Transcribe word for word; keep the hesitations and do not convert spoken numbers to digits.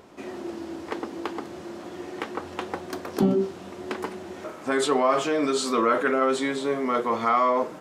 Thanks for watching. This is the record I was using, Michael Howe,